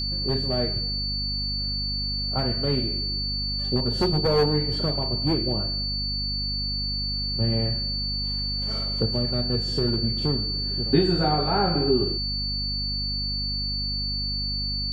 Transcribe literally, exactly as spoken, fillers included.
it's like I done made it. When the Super Bowl rings come, I'm gonna get one. Man, that might not necessarily be true. This is our livelihood.